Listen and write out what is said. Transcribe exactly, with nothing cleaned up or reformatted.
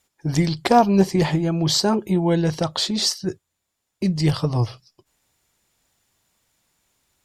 Deg lkar n At Yeḥya Musa iwala taqcict i d-yexḍeb.